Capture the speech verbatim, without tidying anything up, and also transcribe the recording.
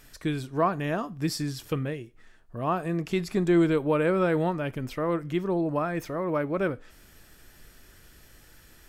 Because right now, this is for me, right? And the kids can do with it whatever they want. They can throw it, give it all away, throw it away, whatever.